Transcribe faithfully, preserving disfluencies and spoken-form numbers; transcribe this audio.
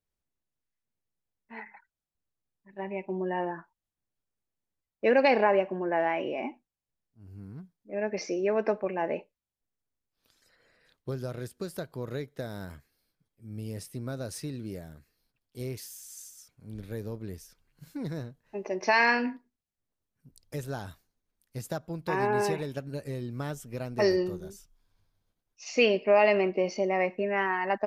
Rabia acumulada. Yo creo que hay rabia acumulada ahí, ¿eh? Ujú. Yo creo que sí. Yo voto por la D. Pues la respuesta correcta, mi estimada Silvia, es redobles. Chan, chan, chan. Es la A. Está a punto de iniciar Ay, el, dra- el más grande de el- todas. Sí, probablemente se le avecina la